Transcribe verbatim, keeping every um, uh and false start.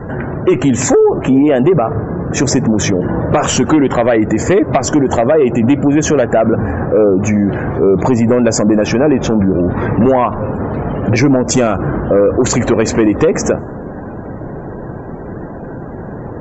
et qu'il faut qu'il y ait un débat sur cette motion, parce que le travail a été fait, parce que le travail a été déposé sur la table euh, du euh, président de l'Assemblée nationale et de son bureau. Moi, je m'en tiens euh, au strict respect des textes.